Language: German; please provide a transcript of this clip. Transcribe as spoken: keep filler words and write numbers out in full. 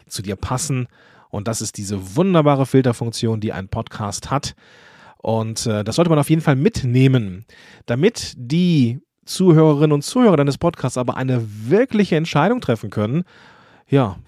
zu dir passen. Und das ist diese wunderbare Filterfunktion, die ein Podcast hat. Und äh, das sollte man auf jeden Fall mitnehmen, damit die Zuhörerinnen und Zuhörer deines Podcasts aber eine wirkliche Entscheidung treffen können. Ja,